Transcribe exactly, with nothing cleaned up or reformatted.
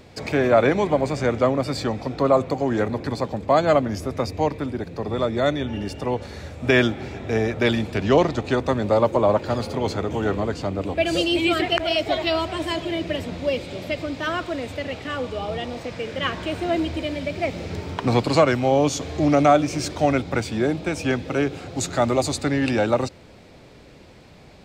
que haremos, vamos a hacer ya una sesión con todo el alto gobierno que nos acompaña, la ministra de Transporte, el director de la DIAN y el ministro del, eh, del Interior. Yo quiero también dar la palabra acá a nuestro vocero del gobierno, Alexander López. Pero ministro, antes de eso, ¿qué va a pasar con el presupuesto? Se contaba con este recaudo, ahora no se tendrá. ¿Qué se va a emitir en el decreto? Nosotros haremos un análisis con el presidente, siempre buscando la sostenibilidad y la responsabilidad.